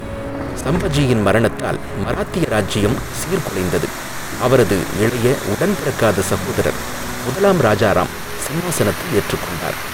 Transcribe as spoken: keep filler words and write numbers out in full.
சம்பஜியின் மரணத்தால் மராத்திய ராஜ்யம் சீர்குலைந்தது. அவரது இளைய உடன் பிறக்காத சகோதரர் முதலாம் ராஜாராம் சிம்மாசனத்தை ஏற்றுக்கொண்டார்.